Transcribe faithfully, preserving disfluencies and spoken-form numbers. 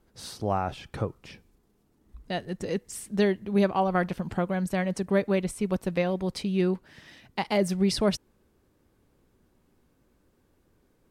slash coach. Yeah, it's, it's there. We have all of our different programs there, and it's a great way to see what's available to you as a resource.